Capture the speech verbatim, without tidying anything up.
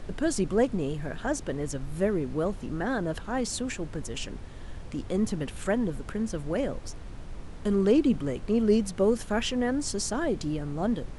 Percy Blakeney, her husband, is a very wealthy man of high social position, the intimate friend of the Prince of Wales, and Lady Blakeney leads both fashion and society in London.